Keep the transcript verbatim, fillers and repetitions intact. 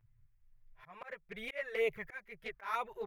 हमर प्रिय लेखकक किताब